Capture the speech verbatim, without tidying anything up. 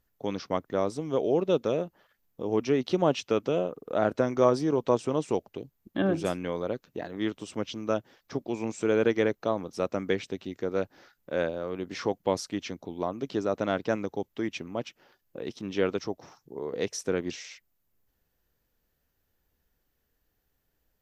konuşmak lazım ve orada da e, hoca iki maçta da Erden Gazi'yi rotasyona soktu Evet. düzenli olarak. Yani Virtus maçında çok uzun sürelere gerek kalmadı. Zaten beş dakikada e, öyle bir şok baskı için kullandı ki zaten erken de koptuğu için maç e, ikinci yarıda çok e, ekstra bir